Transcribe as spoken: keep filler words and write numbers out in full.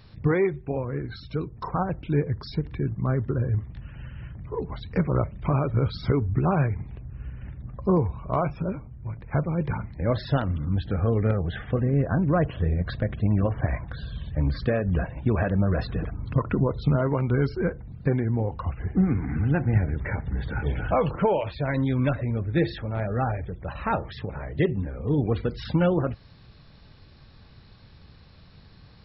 brave boys still quietly accepted my blame. Oh, was ever a father so blind? Oh, Arthur, what have I done? Your son, Mister Holder, was fully and rightly expecting your thanks. Instead, you had him arrested. Doctor Watson, I wonder, is there any more coffee? Mm, let me have your cup, Mister Holder. Of course, I knew nothing of this when I arrived at the house. What I did know was that Snow had...